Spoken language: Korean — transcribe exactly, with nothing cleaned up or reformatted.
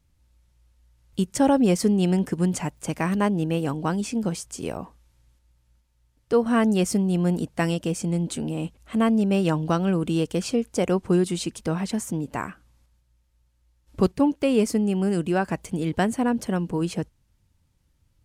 이처럼 예수님은 그분 자체가 하나님의 영광이신 것이지요. 또한 예수님은 이 땅에 계시는 중에 하나님의 영광을 우리에게 실제로 보여주시기도 하셨습니다. 보통 때 예수님은 우리와 같은 일반 사람처럼 보이셨죠.